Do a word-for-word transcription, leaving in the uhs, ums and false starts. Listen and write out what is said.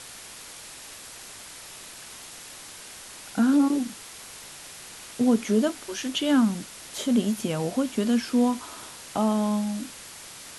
嗯，我觉得不是这样去理解，我会觉得说，嗯。